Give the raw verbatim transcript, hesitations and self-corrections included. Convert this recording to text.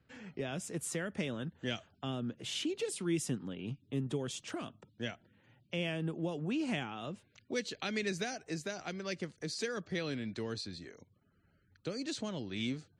Yes, it's Sarah Palin. Yeah. Um, she just recently endorsed Trump. Yeah. And what we have... Which, I mean, is that, is that, I mean, like, if, if Sarah Palin endorses you, don't you just want to leave?